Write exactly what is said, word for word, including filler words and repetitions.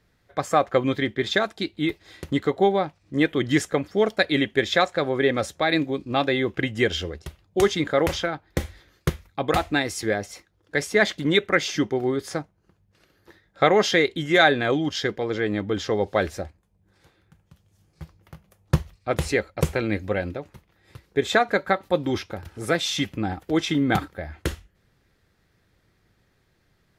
Посадка внутри перчатки, и никакого нету дискомфорта, или перчатка во время спаррингу, надо ее придерживать. Очень хорошая обратная связь. Костяшки не прощупываются. Хорошее, идеальное, лучшее положение большого пальца от всех остальных брендов. Перчатка как подушка, защитная, очень мягкая.